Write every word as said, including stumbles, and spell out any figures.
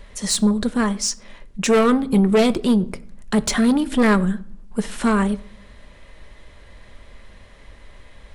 It's a small device, drawn in red ink, a tiny flower with five